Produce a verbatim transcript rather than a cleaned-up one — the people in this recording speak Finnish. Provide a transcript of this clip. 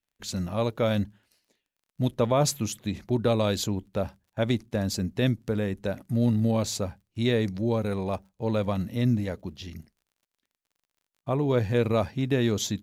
alkaen, mutta vastusti buddhalaisuutta hävittäen sen temppeleitä muun muassa Hiei-vuorella olevan Enryakujin. Alueherra Hideyoshi